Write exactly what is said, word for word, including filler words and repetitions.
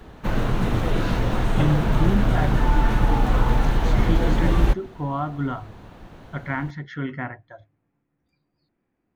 In Green Act, he introduced Coagula, a transsexual character.